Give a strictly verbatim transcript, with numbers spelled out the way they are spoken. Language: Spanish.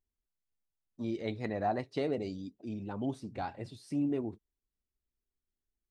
Y en general es chévere y, y la música, eso sí me gusta.